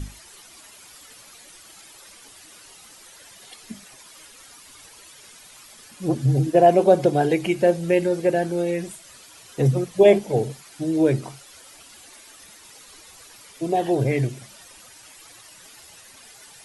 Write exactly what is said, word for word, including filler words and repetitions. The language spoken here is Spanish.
Un, un grano, cuanto más le quitas, menos grano es. Es un hueco, un hueco, un agujero.